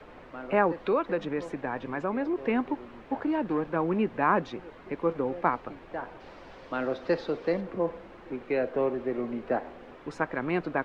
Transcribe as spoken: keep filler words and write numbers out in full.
É autor da diversidade, mas, ao mesmo tempo, o criador da unidade, recordou o Papa. Mas, ao mesmo tempo, o criador da unidade. O sacramento da